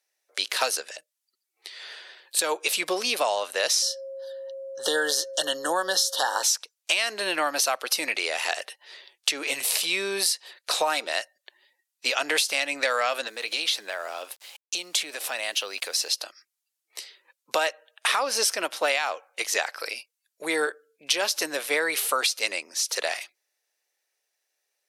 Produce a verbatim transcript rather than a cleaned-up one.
because of it. So if you believe all of this, there's an enormous task and an enormous opportunity ahead to infuse climate, the understanding thereof and the mitigation thereof, into the financial ecosystem. But how is this going to play out exactly? We're just in the very first innings today.